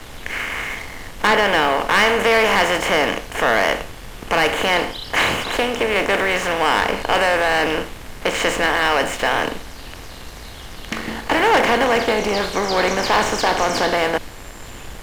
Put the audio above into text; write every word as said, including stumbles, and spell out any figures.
I don't know. I'm very hesitant for it, but I can't, I can't give you a good reason why, other than it's just not how it's done. I don't know, I kind of like the idea of rewarding the fastest app on Sunday and the